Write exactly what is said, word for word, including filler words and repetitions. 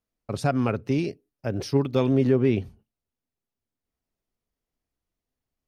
Per Sant Martí en surt el millor vi.